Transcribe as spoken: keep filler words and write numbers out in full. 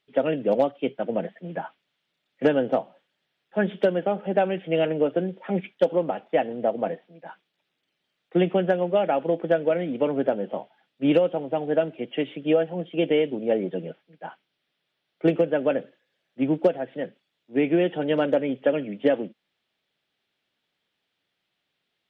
입장을 명확히 했다고 말했습니다. 그러면서 현 시점에서 회담을 진행하는 것은 상식적으로 맞지 않는다고 말했습니다. 블링컨 장관과 라브로프 장관은 이번 회담에서 미러 정상회담 개최 시기와 형식에 대해 논의할 예정이었습니다. 블링컨 장관은 미국과 자신은 외교에 전념한다는 입장을 유지하고 있습니다.